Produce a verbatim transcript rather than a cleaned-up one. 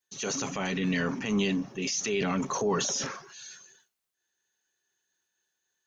Justified in their opinion, they stayed on course.